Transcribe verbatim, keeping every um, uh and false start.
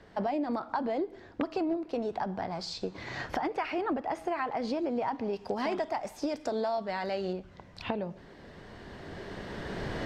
بينما قبل ما كان ممكن يتقبل هالشيء. فانت احيانا بتاثري على الاجيال اللي قبلك، وهيدا تاثير طلابي علي. حلو.